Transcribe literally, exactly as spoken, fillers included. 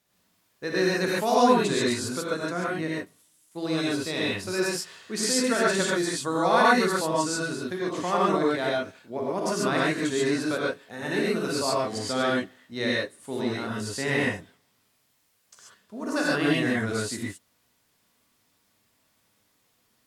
They're, they're, they're following Jesus, but they don't yet fully understand. So there's, we see throughout this chapter this variety of responses as people trying to work out what, what to make of Jesus, but and even the disciples don't yet fully understand. But what does that mean there in verse fifteen?